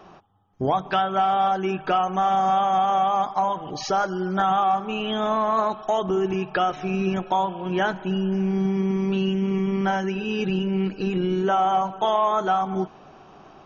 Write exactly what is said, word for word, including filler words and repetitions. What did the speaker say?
وَكَذَلِكَ مَا أَرْسَلْنَا مِن قَبْلِكَ فِي قَرْيَةٍ مِّن نَّذِيرٍ إِلَّا قَالَ